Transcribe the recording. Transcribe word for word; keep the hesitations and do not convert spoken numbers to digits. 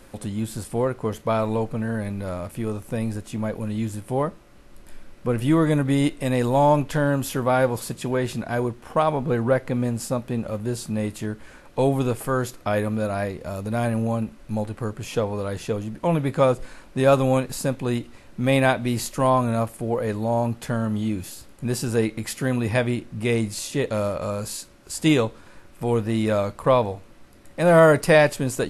uses for it. Of course, bottle opener and uh, a few other things that you might want to use it for. But if you were going to be in a long-term survival situation, I would probably recommend something of this nature over the first item that I, uh, the nine in one multi-purpose shovel that I showed you, only because the other one simply may not be strong enough for a long-term use. And this is a extremely heavy gauge sh uh, uh, steel for the uh, Crowell. And there are attachments that